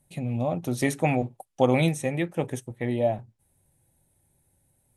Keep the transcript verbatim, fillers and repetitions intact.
Que no, entonces como por un incendio creo que escogería